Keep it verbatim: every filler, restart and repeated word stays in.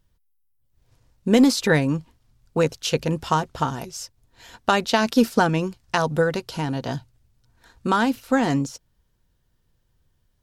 Ministering with Chicken Pot Pies by Jackie Fleming, Alberta, Canada. My friends,